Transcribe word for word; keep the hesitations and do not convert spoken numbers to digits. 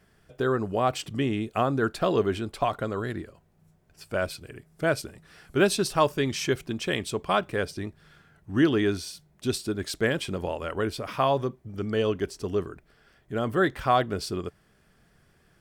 there and watched me on their television talk on the radio. It's fascinating, fascinating. But that's just how things shift and change. So podcasting really is just an expansion of all that, right? It's how the, the mail gets delivered. You know, I'm very cognizant of the